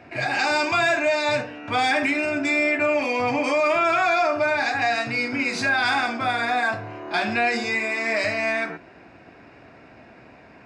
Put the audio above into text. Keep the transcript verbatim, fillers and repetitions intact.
அமரர் பணிந்திடும் நிமிஷாம்ப அன்னையே